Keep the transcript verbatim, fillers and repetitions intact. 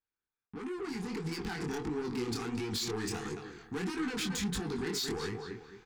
Wonder what you think of the impact of open world games on game storytelling. Red Dead Redemption two told a great story.